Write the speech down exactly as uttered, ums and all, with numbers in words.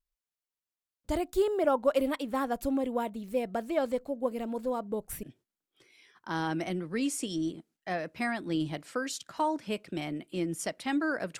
Tariki mirongo iri na ithathatũ mweri wa Dithemba thĩ yothe kũngũagĩra mũthĩ wa boxing. Um, and Reese uh, apparently had first called Hickman in September of